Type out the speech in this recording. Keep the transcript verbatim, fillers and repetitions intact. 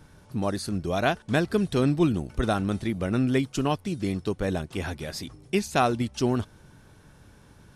Morrison ਦੁਆਰਾ Malcolm ਟਰਨਬੁਲ ਨੂੰ ਪ੍ਰਧਾਨ ਮੰਤਰੀ ਬਣਨ ਲਈ ਚੁਣੌਤੀ ਦੇਣ ਤੋਂ ਪਹਿਲਾਂ ਕਿਹਾ ਗਿਆ ਸੀ। ਇਸ ਸਾਲ ਦੀ ਚੋਣ